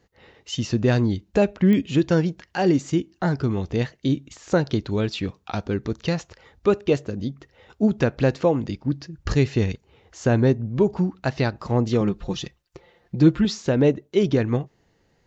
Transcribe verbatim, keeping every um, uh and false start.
Si ce dernier t'a plu, je t'invite à laisser un commentaire et cinq étoiles sur Apple Podcast, Podcast Addict ou ta plateforme d'écoute préférée. Ça m'aide beaucoup à faire grandir le projet. De plus, ça m'aide également